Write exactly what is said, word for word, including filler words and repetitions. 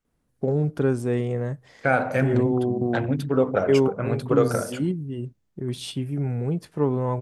contras aí, né? Cara, é muito, é Eu, muito burocrático, eu, é muito burocrático. inclusive, eu tive muito problema